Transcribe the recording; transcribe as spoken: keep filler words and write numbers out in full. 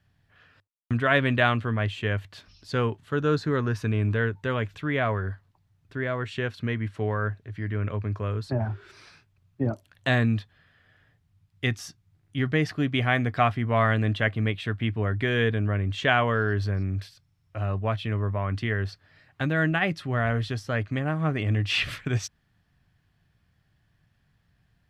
I'm driving down for my shift. So for those who are listening, they're they're like three hour, three hour shifts, maybe four if you're doing open close. Yeah. Yeah. And it's you're basically behind the coffee bar and then checking, make sure people are good and running showers and uh, watching over volunteers. And there are nights where I was just like, man, I don't have the energy for this.